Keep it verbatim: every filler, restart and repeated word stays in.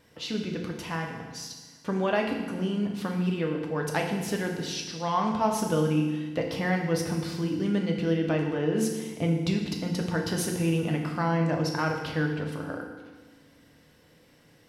She would be the protagonist. From what I could glean from media reports, I considered the strong possibility that Karen was completely manipulated by Liz and duped into participating in a crime that was out of character for her.